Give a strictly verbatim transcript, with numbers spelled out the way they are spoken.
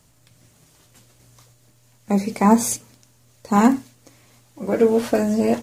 Vai ficar assim, tá? Agora eu vou fazer